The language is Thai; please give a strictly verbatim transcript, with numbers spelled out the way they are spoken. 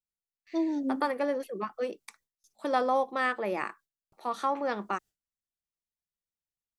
อืแล้วตอนนั้นมก็เลยรู้สึกว่าเอ้ยคนละโลกมากเลยอะพอเข้าเมืองไป